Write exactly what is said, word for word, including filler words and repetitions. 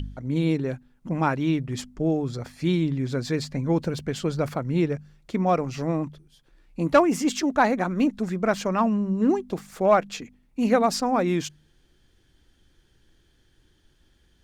família, com marido, esposa, filhos, às vezes tem outras pessoas da família que moram juntos. Então existe um carregamento vibracional muito forte em relação a isso.